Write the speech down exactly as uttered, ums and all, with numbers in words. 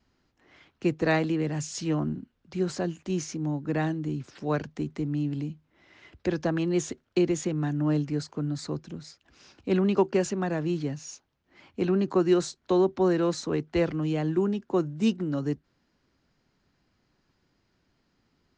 que trae liberación. Dios Altísimo, grande y fuerte y temible, pero también es, eres Emmanuel, Dios con nosotros, el único que hace maravillas, el único Dios todopoderoso, eterno y al único digno de